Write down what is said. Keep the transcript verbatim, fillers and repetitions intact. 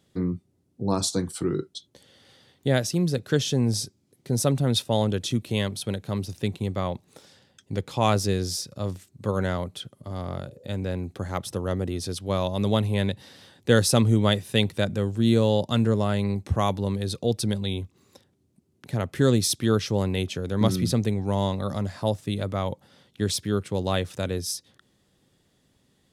lasting fruit. Yeah, it seems that Christians can sometimes fall into two camps when it comes to thinking about the causes of burnout uh, and then perhaps the remedies as well. On the one hand, there are some who might think that the real underlying problem is ultimately kind of purely spiritual in nature. There must mm. be something wrong or unhealthy about your spiritual life that is